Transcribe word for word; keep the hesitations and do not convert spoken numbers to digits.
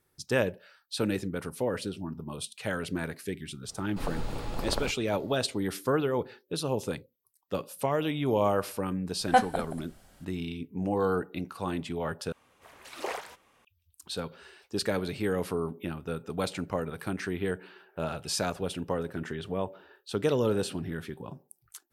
is dead. So Nathan Bedford Forrest is one of the most charismatic figures of this time frame, especially out west where you're further away. This is the whole thing. The farther you are from the central government, the more inclined you are to. So this guy was a hero for, you know, the, the western part of the country here, uh, the southwestern part of the country as well. So get a load of this one here, if you will.